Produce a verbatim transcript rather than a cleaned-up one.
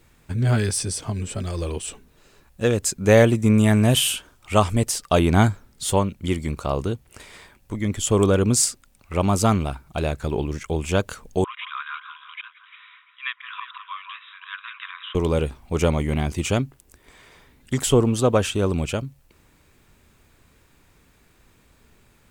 Nihayetsiz hamdü senalar olsun. Evet değerli dinleyenler, rahmet ayına son bir gün kaldı. Bugünkü sorularımız Ramazan'la alakalı olur, olacak. Oruçla alakalı olacak. Yine bir hafta boyunca sizlerden gelen soruları hocama yönelteceğim. İlk sorumuzla başlayalım hocam.